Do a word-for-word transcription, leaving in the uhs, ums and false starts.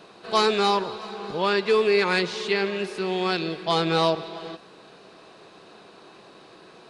القمر وجمع الشمس والقمر